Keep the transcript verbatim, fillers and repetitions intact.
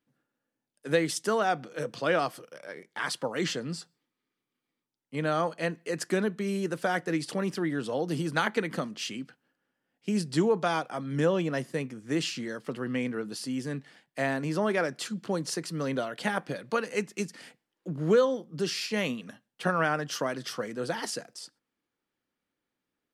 They still have playoff aspirations, you know, and it's going to be the fact that he's twenty-three years old. He's not going to come cheap. He's due about a million, I think, this year for the remainder of the season, and he's only got a two point six million dollars cap hit. But it's, it's will Duchene turn around and try to trade those assets?